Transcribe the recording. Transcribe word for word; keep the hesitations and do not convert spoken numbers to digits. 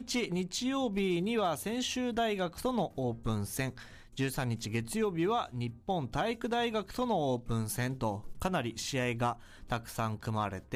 日曜日には専修大学とのオープン戦、じゅうさんにち月曜日は日本体育大学とのオープン戦と、かなり試合がたくさん組まれて